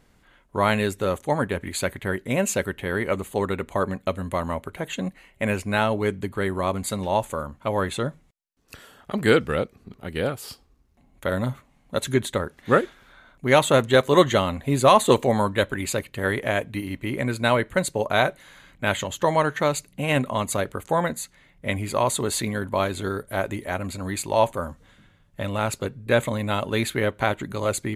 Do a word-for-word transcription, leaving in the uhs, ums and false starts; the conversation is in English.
Ryan is the former Deputy Secretary and Secretary of the Florida Department of Environmental Protection and is now with the Gray Robinson Law Firm. How are you, sir? I'm good, Brett, I guess. Fair enough. That's a good start. Right. We also have Jeff Littlejohn. He's also a former Deputy Secretary at D E P and is now a principal at National Stormwater Trust and On-Site Performance, and he's also a senior advisor at the Adams and Reese Law Firm. And last but definitely not least, we have Patrick Gillespie.